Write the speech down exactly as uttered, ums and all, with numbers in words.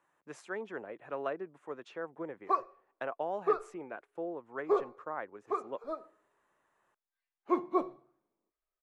The stranger knight had alighted before the chair of Guinevere, and all had seen that full of rage and pride was his look.